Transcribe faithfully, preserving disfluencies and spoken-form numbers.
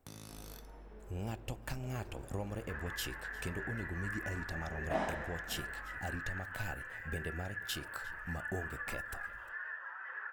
Ng'ato ka ng'ato romre e bwo chik kendo onego migi arita maromre e bwo chik, arita makare bende mar chik ma onge ketho.